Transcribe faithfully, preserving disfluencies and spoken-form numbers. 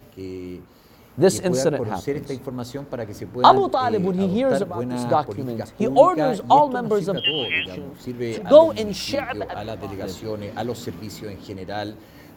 que This incident happens. Abu Talib, when he hears about this document, he orders all members of to go in Shi'b